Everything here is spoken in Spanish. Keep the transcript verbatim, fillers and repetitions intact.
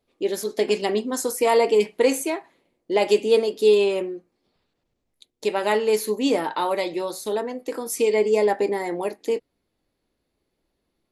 y resulta que es la misma sociedad la que desprecia, la que tiene que, que pagarle su vida. Ahora yo solamente consideraría la pena de muerte